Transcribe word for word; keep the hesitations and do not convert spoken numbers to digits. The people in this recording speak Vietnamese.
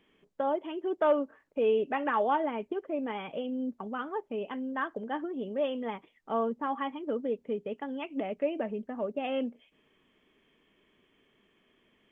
tới tháng thứ tư thì ban đầu á, là trước khi mà em phỏng vấn á, thì anh đó cũng có hứa hẹn với em là ờ, sau hai tháng thử việc thì sẽ cân nhắc để ký bảo hiểm xã hội cho em.